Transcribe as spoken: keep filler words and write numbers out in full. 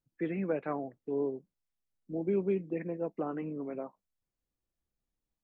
Free ही बैठा हूँ, तो मूवी वूवी देखने का प्लानिंग है मेरा।